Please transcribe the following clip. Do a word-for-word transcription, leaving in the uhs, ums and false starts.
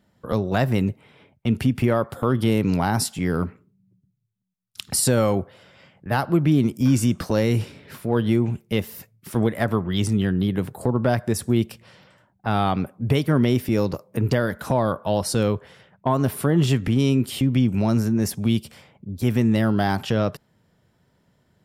eleven in P P R per game last year. So that would be an easy play for you if, for whatever reason, you're in need of a quarterback this week. Um, Baker Mayfield and Derek Carr also on the fringe of being Q B ones in this week, given their matchup.